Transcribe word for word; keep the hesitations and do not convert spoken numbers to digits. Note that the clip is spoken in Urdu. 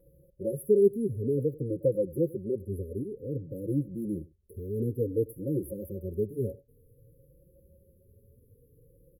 ریسٹورے کی ہمیں وقت متوجہ خدمت گزاری اور باریک بیوی کھانے کے لطف میں اضافہ کر دیتی ہے۔